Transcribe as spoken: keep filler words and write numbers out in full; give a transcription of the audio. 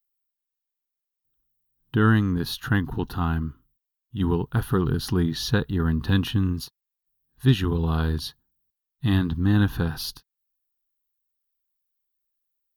During this tranquil time, you will effortlessly set your intentions, visualize, and manifest.